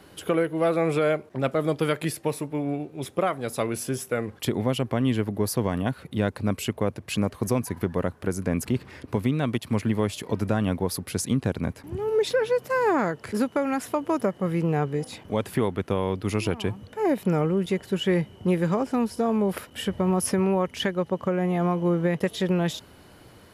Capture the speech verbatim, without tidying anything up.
Aczkolwiek uważam, że na pewno to w jakiś sposób usprawnia cały system. Czy uważa pani, że w głosowaniach, jak na przykład przy nadchodzących wyborach prezydenckich, powinna być możliwość oddania głosu przez internet? No myślę, że tak. Zupełna swoboda powinna być. Ułatwiłoby to dużo rzeczy? No, pewno. Ludzie, którzy nie wychodzą z domów, przy pomocy młodszego pokolenia mogłyby te czynności